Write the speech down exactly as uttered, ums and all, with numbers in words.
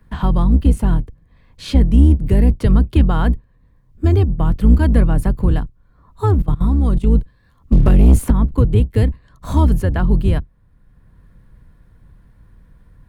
ہواؤں کے ساتھ شدید گرج چمک کے بعد میں نے باتھ روم کا دروازہ کھولا اور وہاں موجود بڑے سانپ کو دیکھ کر خوف زدہ ہو گیا۔